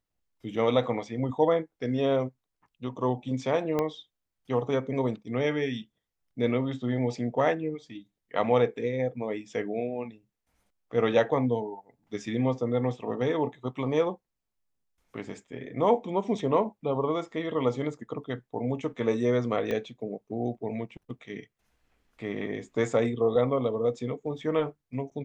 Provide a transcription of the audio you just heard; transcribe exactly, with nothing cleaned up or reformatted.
Pues yo la conocí muy joven, tenía yo creo quince años, y ahorita ya tengo veintinueve y de nuevo estuvimos cinco años y amor eterno y según, y- pero ya cuando decidimos tener nuestro bebé, porque fue planeado, pues este, no, pues no funcionó. La verdad es que hay relaciones que creo que por mucho que le lleves mariachi como tú, por mucho que, que estés ahí rogando, la verdad, si no funciona, no